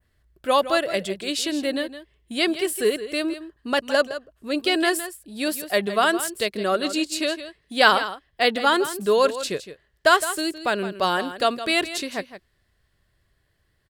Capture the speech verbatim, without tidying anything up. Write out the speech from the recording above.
Proper education دِنہٕ ییٚمہِ کہِ سۭتۍ تِم مطلب ؤنکیٚنس یُس ایڈوانس ٹیکنالوجی چھِ یا ایڈوانس دور چھِ تس سۭتۍ پنُن پان کمپیر چھِ۔